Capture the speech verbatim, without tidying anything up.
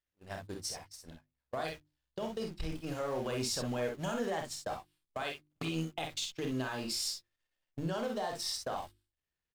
We can have good sex tonight, right? Don't be taking her away somewhere. None of that stuff, right? Being extra nice. None of that stuff.